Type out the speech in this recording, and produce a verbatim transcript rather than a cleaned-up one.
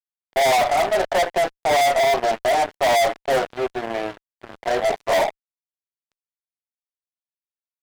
Uh, I'm going to set that spot on the band saw instead of using the table saw.